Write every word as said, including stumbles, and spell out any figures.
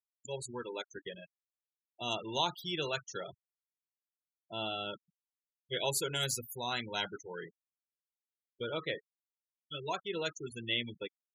involves the word electric in it. Uh, Lockheed Electra, uh, also known as the Flying Laboratory. But okay, so Lockheed Electra is the name of like